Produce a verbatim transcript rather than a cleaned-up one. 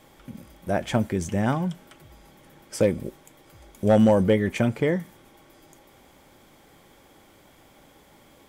that chunk is down. Looks like one more bigger chunk here.